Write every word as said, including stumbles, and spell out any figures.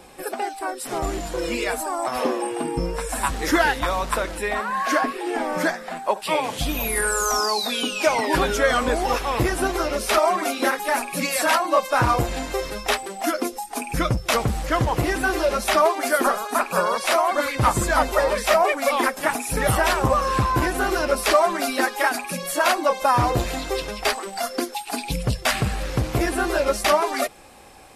It's a bedtime story, please. Yeah. Um, track. Y'all tucked in. Track. Track. Okay, uh, here we go. Put Dre on this one. Uh, Here's a little story I got to yeah. tell about. Come, come, come on. Here's a little story. Uh, uh, uh, story. Uh, uh, story I got to tell. Here's a little story I got to tell about. Here's a little story.